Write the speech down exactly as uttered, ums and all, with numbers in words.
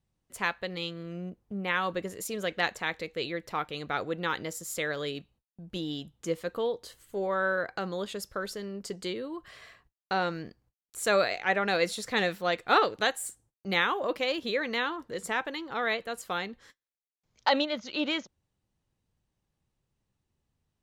it's happening now, because it seems like that tactic that you're talking about would not necessarily be difficult for a malicious person to do. Um, so I, I don't know. It's just kind of like, oh, that's now? Okay, here and now? It's happening? All right, that's fine. I mean, it's it is